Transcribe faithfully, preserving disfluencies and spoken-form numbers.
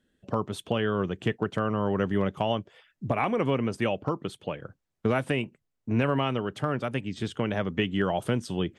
purpose player or the kick returner or whatever you want to call him. But I'm going to vote him as the all-purpose player because I think, never mind the returns, I think he's just going to have a big year offensively.